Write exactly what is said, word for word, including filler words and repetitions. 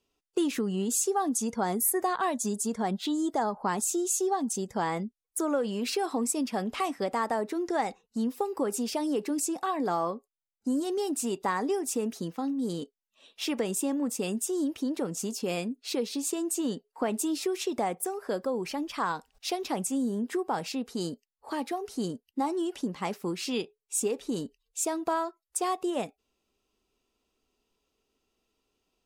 隶属于希望集团四大二级集团之一的华西希望集团，坐落于射洪县城太和大道中段迎丰国际商业中心二楼，营业面积达六千平方米，是本县目前经营品种齐全、设施先进、环境舒适的综合购物商场。商场经营珠宝饰品、化妆品、男女品牌服饰、鞋品、箱包、家电。